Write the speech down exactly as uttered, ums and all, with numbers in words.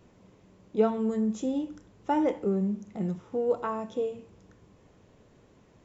Yong Mun Chee Violet Oon and Hoo Ah Kay